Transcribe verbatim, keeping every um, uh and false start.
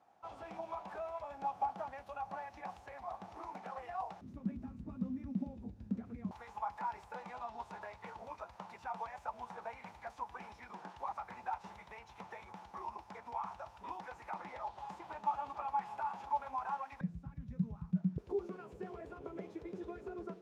Em uma cama, no apartamento na praia de Iracema. Bruno e Gabriel estão deitados para dormir um pouco. Gabriel fez uma cara estranhando a música, daí pergunta que já conhece a música, daí ele fica surpreendido com as habilidades videntes que tem. Bruno, Eduarda, Lucas e Gabriel se preparando para mais tarde comemorar o aniversário de Eduarda, cujo nasceu exatamente vinte e dois anos atrás.